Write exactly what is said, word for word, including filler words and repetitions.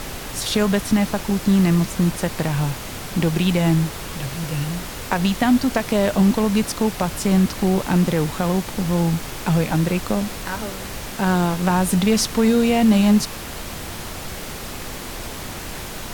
Z Všeobecné fakultní nemocnice Praha. Dobrý den. Dobrý den. A vítám tu také onkologickou pacientku Andreu Chaloupkovou. Ahoj, Andrejko. Ahoj. A vás dvě spojuje nejen